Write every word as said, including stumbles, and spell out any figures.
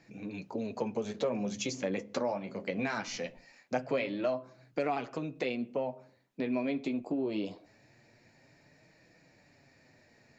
un compositore, un musicista elettronico che nasce da quello, però al contempo nel momento in cui